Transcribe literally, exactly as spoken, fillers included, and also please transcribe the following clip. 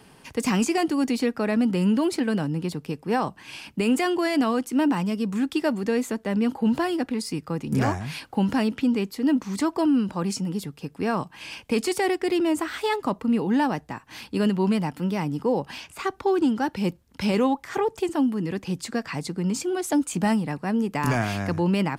또 장시간 두고 드실 거라면 냉동실로 넣는 게 좋겠고요. 냉장고에 넣었지만 만약에 물기가 묻어 있었다면 곰팡이가 필 수 있거든요. 네. 곰팡이 핀 대추는 무조건 버리시는 게 좋겠고요. 대추차를 끓이면서 하얀 거품이 올라왔다. 이거는 몸에 나쁜 게 아니고 사포닌과 배 베로카로틴 성분으로 대추가 가지고 있는 식물성 지방이라고 합니다. 네. 그러니까 몸에 나쁜